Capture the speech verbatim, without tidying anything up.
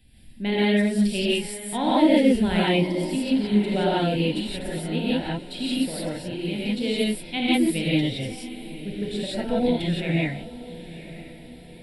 Manners, tastes, all that is light and distinct and duality of each person make up the chief source of the advantages and disadvantages with which the couple enter marriage.